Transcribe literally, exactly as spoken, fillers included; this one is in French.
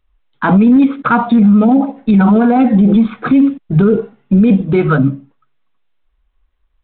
Administrativement, il relève du district de Mid Devon.